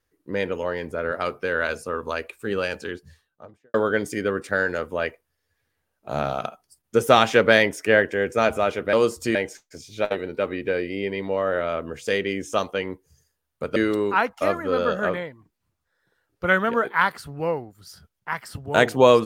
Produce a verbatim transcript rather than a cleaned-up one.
Mandalorians that are out there as sort of like freelancers. I'm sure we're going to see the return of like uh, the Sasha Banks character. It's not Sasha Banks. Those two Banks, because she's not even the W W E anymore. Uh, Mercedes something. But the I can't remember the, her of, name. But I remember yeah. Axe Woves. Axe Woves. Axe Woves.